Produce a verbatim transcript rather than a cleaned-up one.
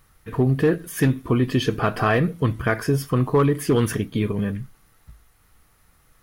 Punkte sind politische Parteien und Praxis von Koalitionsregierungen.